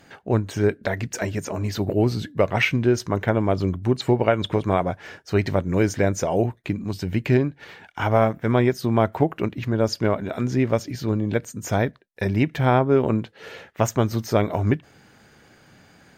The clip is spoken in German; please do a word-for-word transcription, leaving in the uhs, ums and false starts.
Und äh, da gibt's eigentlich jetzt auch nicht so großes Überraschendes. Man kann doch mal so einen Geburtsvorbereitungskurs machen, aber so richtig was Neues lernst du auch. Kind musste wickeln. Aber wenn man jetzt so mal guckt und ich mir das mir ansehe, was ich so in den letzten Zeit erlebt habe und was man sozusagen auch mit